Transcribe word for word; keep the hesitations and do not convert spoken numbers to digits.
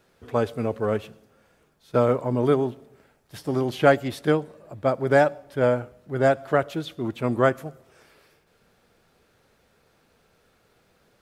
replacement operation. So I'm a little, just a little shaky still, but without, uh, without crutches, for which I'm grateful.